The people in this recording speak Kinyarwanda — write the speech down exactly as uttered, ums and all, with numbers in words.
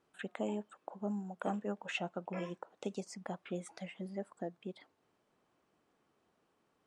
Afurika y'Epfo kuba mu mugambi wo gushaka guhirika ubutegetsi bwa Perezida Joseph Kabila